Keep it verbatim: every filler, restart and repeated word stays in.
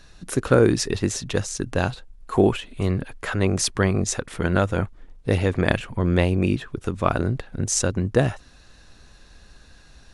At the close, it is suggested that, caught in a cunning spring set for another, they have met or may meet with a violent and sudden death.